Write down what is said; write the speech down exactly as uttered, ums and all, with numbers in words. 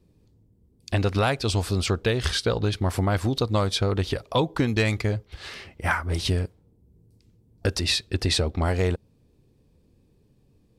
En dat lijkt alsof het een soort tegengestelde is. Maar voor mij voelt dat nooit zo. Dat je ook kunt denken. Ja, weet je. Het is, het is ook maar relatief.